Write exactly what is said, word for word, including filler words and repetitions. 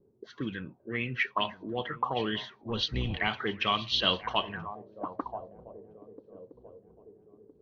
Student range of watercolors was named after John Sell Cotton.